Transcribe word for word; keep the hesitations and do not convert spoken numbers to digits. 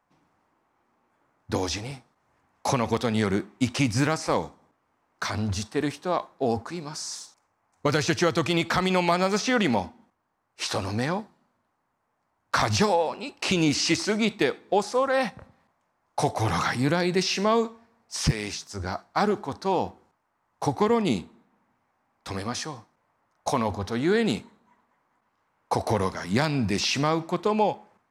同時にこのことによる生きづらさを感じている人は多くいます。私たちは時に神の眼差しよりも人の目を過剰に気にしすぎて恐れ、心が揺らいでしまう性質があることを心に留めましょう。このことゆえに心が病んでしまうことも